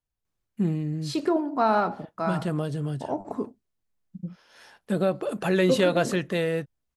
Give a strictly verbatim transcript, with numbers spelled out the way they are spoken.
음, 식용과 맞아, 뭔가, 맞아, 맞아. 어, 그, 내가 바- 발렌시아 그렇게, 갔을 때